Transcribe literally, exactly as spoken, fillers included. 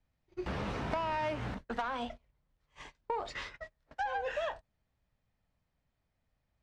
Bye. Bye. What?